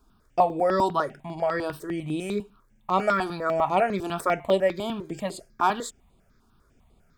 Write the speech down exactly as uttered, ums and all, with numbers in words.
a world like Mario three D, I'm not even gonna lie, I don't even know if I'd play that game because I just